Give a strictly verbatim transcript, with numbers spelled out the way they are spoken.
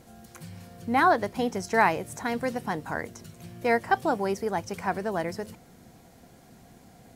Now that the paint is dry, it's time for the fun part. There are a couple of ways we like to cover the letters with paint.